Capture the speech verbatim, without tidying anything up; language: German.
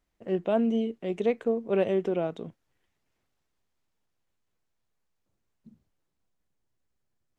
El Bandi, El Greco oder El Dorado?